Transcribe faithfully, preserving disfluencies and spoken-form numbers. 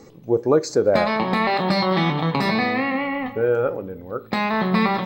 with licks to that. Yeah, that one didn't work.